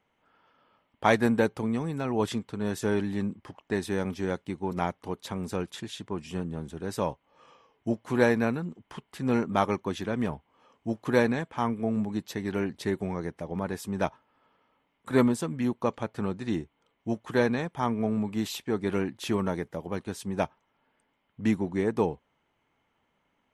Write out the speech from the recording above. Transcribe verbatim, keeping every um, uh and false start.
바이든 대통령이 이날 워싱턴에서 열린 북대서양조약기구 나토 창설 칠십오 주년 연설에서 우크라이나는 푸틴을 막을 것이라며 우크라이나의 방공무기 체계를 제공하겠다고 말했습니다. 그러면서 미국과 파트너들이 우크라이나의 방공무기 십여 개를 지원하겠다고 밝혔습니다. 미국 외에도